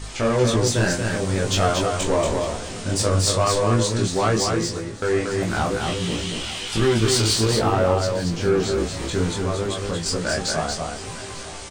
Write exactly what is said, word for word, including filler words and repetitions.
Charles was then only a child of twelve, and so his followers did wisely hurrying him out of England, through the Sicily Isles and Jersey, to his mother's place of exile.